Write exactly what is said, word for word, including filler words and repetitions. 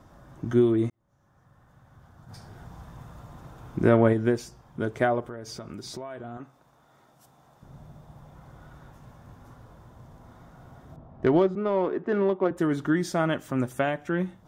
gooey. That way this the caliper has something to slide on. There was no, it didn't look like there was grease on it from the factory.